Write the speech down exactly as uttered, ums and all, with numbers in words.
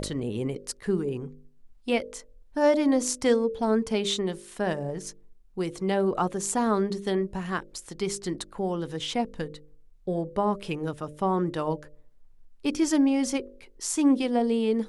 monotony in its cooing, yet heard in a still plantation of firs, with no other sound than perhaps the distant call of a shepherd or barking of a farm dog. It is a music singularly in